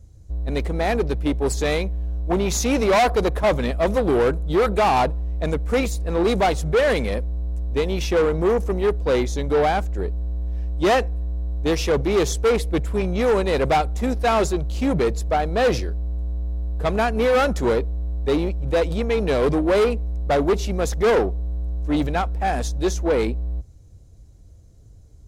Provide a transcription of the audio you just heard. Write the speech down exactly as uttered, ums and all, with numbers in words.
And they commanded the people, saying, When ye see the ark of the covenant of the Lord your God, and the priests and the Levites bearing it, then ye shall remove from your place and go after it. Yet there shall be a space between you and it, about two thousand cubits by measure. Come not near unto it, that ye, that ye may know the way by which ye must go, for ye have not passed this way